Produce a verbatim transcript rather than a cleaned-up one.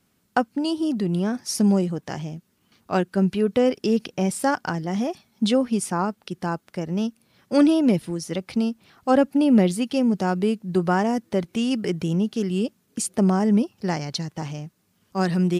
اپنی ہی دنیا سموئے ہوتا ہے، اور کمپیوٹر ایک ایسا آلہ ہے جو حساب کتاب کرنے، انہیں محفوظ رکھنے اور اپنی مرضی کے مطابق دوبارہ ترتیب دینے کے لیے استعمال میں لایا جاتا ہے۔ اور ہم دیکھ